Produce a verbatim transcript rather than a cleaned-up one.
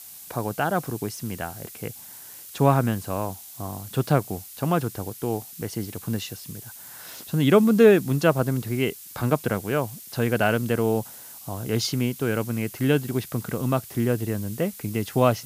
하고 따라 부르고 있습니다. 이렇게 좋아하면서 어, 좋다고 정말 좋다고 또 메시지를 보내주셨습니다. 저는 이런 분들 문자 받으면 되게 반갑더라고요. 저희가 나름대로 어, 열심히 또 여러분에게 들려드리고 싶은 그런 음악 들려드렸는데 굉장히 좋아하시